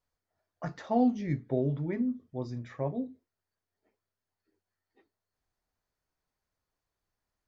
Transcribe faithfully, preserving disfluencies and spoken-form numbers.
I told you Baldwin was in trouble.